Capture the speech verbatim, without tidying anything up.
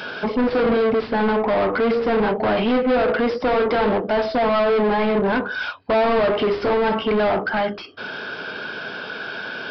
mafunzo mengi sana kwa Wakristo, na kwa hivyo Wakristo wote wanapaswa wawe nayo na wao wakisoma kila wakati.